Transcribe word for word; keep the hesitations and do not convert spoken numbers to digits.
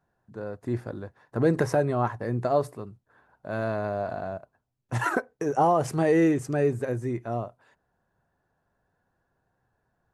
ده تيفا اللي... طب انت ثانية واحدة، انت اصلا اه, آه اسمها ايه، اسمها ايه الزقازيق اه.